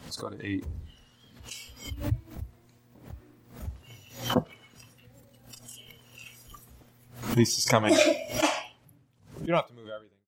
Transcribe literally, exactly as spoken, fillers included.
Let's go to eight. Lisa's coming. You don't have to move everything.